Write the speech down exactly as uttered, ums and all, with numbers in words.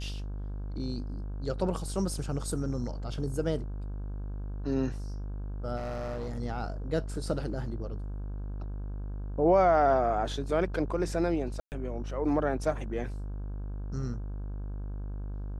ي- يعتبر خسران بس مش هنخصم منه النقط عشان الزمالك. مم. فيعني ع- جت في صالح الاهلي برضه. هو عشان الزمالك كان كل سنة ينسحب، هو مش أول مرة ينسحب يعني. امم